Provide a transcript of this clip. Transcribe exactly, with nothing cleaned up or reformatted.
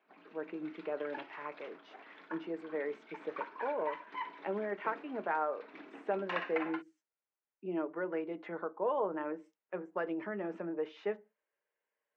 working together in a package, and she has a very specific goal. And we were talking about some of the things, you know, related to her goal, and I was I was letting her know some of the shifts